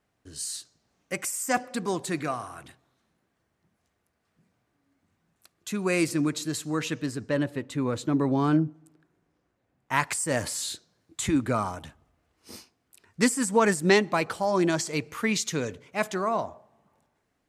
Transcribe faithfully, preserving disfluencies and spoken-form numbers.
acceptable to God. Two ways in which this worship is a benefit to us. Number one, access to God. This is what is meant by calling us a priesthood. After all,